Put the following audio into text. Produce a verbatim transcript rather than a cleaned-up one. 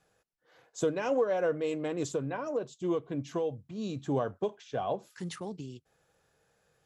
So now we're at our main menu. So now let's do a control B to our bookshelf. Control B.